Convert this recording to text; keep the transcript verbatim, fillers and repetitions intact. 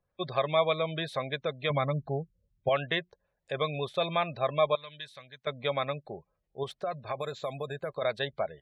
ଧର୍ମାବଲମ୍ବୀ ସଙ୍ଗୀତଜ୍ଞମାନଙ୍କୁ ପଣ୍ଡିତ ଏବଂ ମୁସଲମାନ ଧର୍ମାବଲମ୍ବୀ ସଙ୍ଗୀତଜ୍ଞମାନଙ୍କୁ ଉସ୍ତାଦ ଭାବରେ ସମ୍ବୋଧିତ କରାଯାଇପାରେ।